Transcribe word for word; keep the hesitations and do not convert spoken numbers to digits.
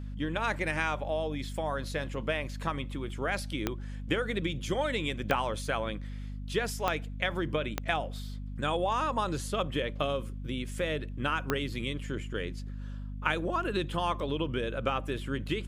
you're not going to have all these foreign central banks coming to its rescue. They're going to be joining in the dollar selling just like everybody else. Now, while I'm on the subject of the Fed not raising interest rates, I wanted to talk a little bit about this ridiculous